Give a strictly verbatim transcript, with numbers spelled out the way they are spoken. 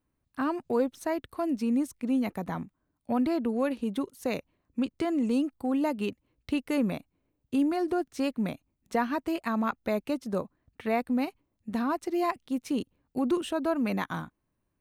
ᱟᱢ ᱳᱭᱮᱵᱥᱟᱭᱤᱴ ᱠᱷᱚᱱ ᱡᱤᱱᱤᱥ ᱠᱤᱨᱤᱧ ᱟᱠᱟᱫᱟᱢ, ᱚᱸᱰᱮ ᱨᱩᱣᱟᱹᱲ ᱦᱤᱡᱩᱜ ᱥᱮ ᱢᱤᱫᱴᱟᱝ ᱞᱤᱝᱠ ᱠᱩᱞ ᱞᱟᱹᱜᱤᱫ ᱴᱷᱤᱠᱟᱹᱭ ᱢᱮ, ᱤᱢᱮᱞ ᱫᱚ ᱪᱮᱠ ᱢᱮ ᱡᱟᱦᱟᱸᱛᱮ ᱟᱢᱟᱜ ᱯᱮᱠᱮᱡ ᱫᱚ ᱴᱨᱮᱠ ᱢᱮ, ᱫᱷᱟᱸᱪ ᱨᱮᱭᱟᱜ ᱠᱤᱪᱷᱤ ᱩᱫᱩᱜᱥᱚᱫᱚᱨ ᱢᱮᱱᱟᱜᱼᱟ ᱾